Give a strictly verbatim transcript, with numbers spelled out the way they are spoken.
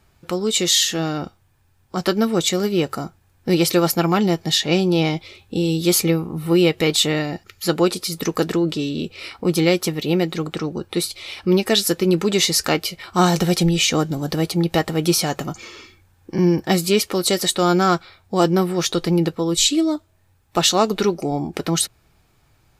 получишь от одного человека. Ну, если у вас нормальные отношения, и если вы, опять же, заботитесь друг о друге и уделяете время друг другу. То есть, мне кажется, ты не будешь искать, а, давайте мне еще одного, давайте мне пятого, десятого. А здесь получается, что она у одного что-то недополучила, пошла к другому, потому что